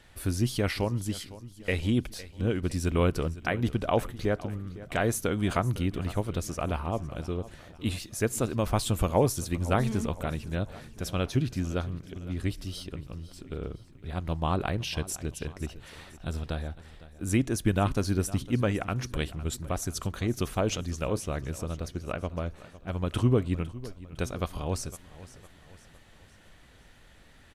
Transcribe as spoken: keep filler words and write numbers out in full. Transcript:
für sich ja schon sich erhebt, ne, über diese Leute und eigentlich mit aufgeklärtem Geist da irgendwie rangeht und ich hoffe, dass das alle haben. Also ich setze das immer fast schon voraus, deswegen sage ich das auch gar nicht mehr, dass man natürlich diese Sachen irgendwie richtig und, und äh, ja, normal einschätzt letztendlich. Also von daher, seht es mir nach, dass wir das nicht immer hier ansprechen müssen, was jetzt konkret so falsch an diesen Aussagen ist, sondern dass wir das einfach mal, einfach mal drüber gehen und das einfach voraussetzen.